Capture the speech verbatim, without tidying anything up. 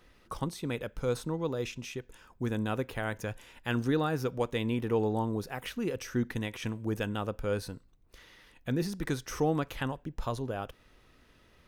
consummate a personal relationship with another character and realize that what they needed all along was actually a true connection with another person. And this is because trauma cannot be puzzled out.